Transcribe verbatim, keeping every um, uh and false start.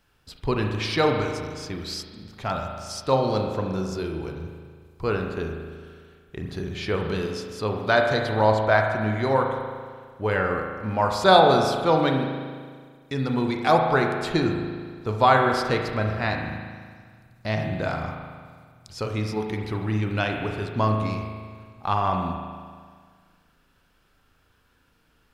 was put into show business. He was kind of stolen from the zoo and put into into showbiz. So that takes Ross back to New York, where Marcel is filming in the movie Outbreak two. The virus takes Manhattan. And uh, so he's looking to reunite with his monkey. Um,